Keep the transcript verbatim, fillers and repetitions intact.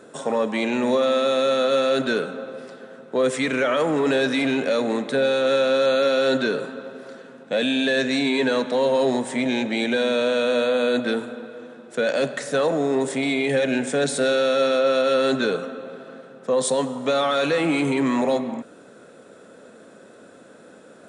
بالواد وفرعون ذي الأوتاد الذين طغوا في البلاد فأكثروا فيها الفساد فصب عليهم رب